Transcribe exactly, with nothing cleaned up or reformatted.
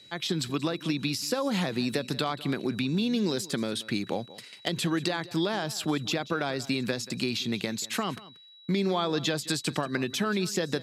Actions would likely be so heavy that the document would be meaningless to most people, and to redact less would jeopardize the investigation against Trump. Meanwhile, a Justice Department attorney said that